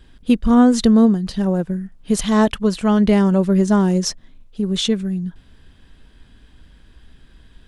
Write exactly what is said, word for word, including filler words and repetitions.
He paused a moment, however. His hat was drawn down over his eyes. He was shivering.